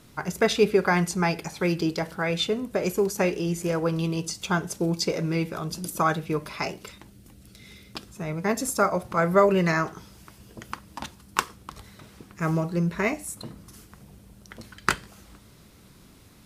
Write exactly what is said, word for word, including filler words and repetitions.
especially if you're going to make a three D decoration, but it's also easier when you need to transport it and move it onto the side of your cake. So we're going to start off by rolling out our modelling paste.